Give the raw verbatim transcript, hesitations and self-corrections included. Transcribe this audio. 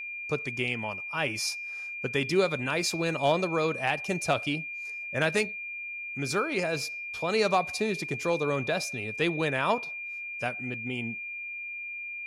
put the game on ice. But they do have a nice win on the road at Kentucky. And I think Missouri has plenty of opportunities to control their own destiny. If they win out, that would mean